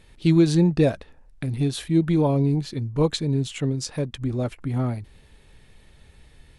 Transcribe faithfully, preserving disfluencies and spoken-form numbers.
He was in debt, and his few belongings in books and instruments had to be left behind.